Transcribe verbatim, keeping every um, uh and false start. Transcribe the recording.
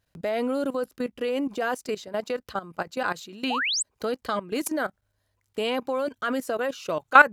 बेंगळूर वचपी ट्रेन ज्या स्टेशनाचेर थांबपाची आशिल्ली थंय थांबलीच ना तें पळोवन आमी सगळे शॉकाद.